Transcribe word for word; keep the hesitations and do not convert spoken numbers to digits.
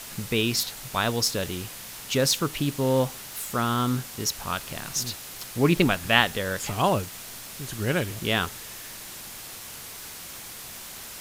based Bible study just for people from this podcast. What do you think about that, Derek? Solid. It's a great idea. Yeah.